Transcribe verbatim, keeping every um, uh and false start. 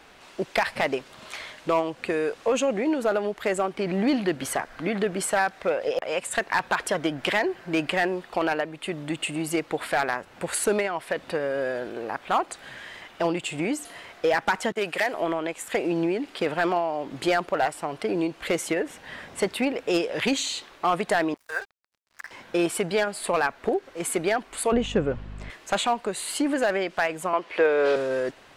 ou carcadée. Donc euh, aujourd'hui, nous allons vous présenter l'huile de bissap. L'huile de bissap est extraite à partir des graines, des graines qu'on a l'habitude d'utiliser pour faire la, pour semer en fait euh, la plante, et on l'utilise. Et à partir des graines, on en extrait une huile qui est vraiment bien pour la santé, une huile précieuse. Cette huile est riche en vitamine E et c'est bien sur la peau et c'est bien sur les cheveux. Sachant que si vous avez par exemple euh,